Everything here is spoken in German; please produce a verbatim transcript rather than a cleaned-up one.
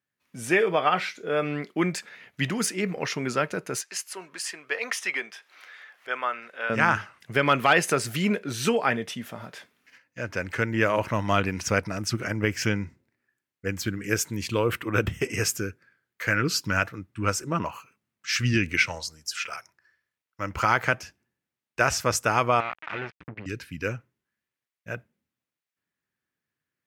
Sehr überrascht. Ähm, und wie du es eben auch schon gesagt hast, das ist so ein bisschen beängstigend, wenn man, ähm, ja. wenn man weiß, dass Wien so eine Tiefe hat. Ja, dann können die ja auch nochmal den zweiten Anzug einwechseln, wenn es mit dem ersten nicht läuft oder der erste keine Lust mehr hat. Und du hast immer noch schwierige Chancen, sie zu schlagen. Ich meine, Prag hat das, was da war, alles probiert wieder. Ja,